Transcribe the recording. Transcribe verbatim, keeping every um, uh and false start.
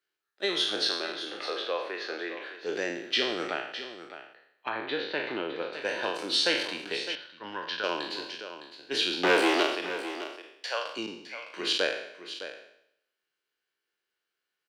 They also had some members of the post office and the then Gyrobank. I had just taken over the health and safety pitch from Roger Darlington. This was nervy enough, nervy enough. In deep respect, respect.